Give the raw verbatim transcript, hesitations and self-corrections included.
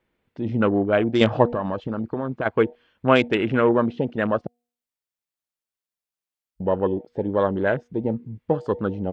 zsinagógájuk, de ilyen hatalmas. Én amikor mondták, hogy van itt egy zsinagóga, ami senki nem használ, valószerű valami lesz, de egy ilyen baszott nagy zsinagóga.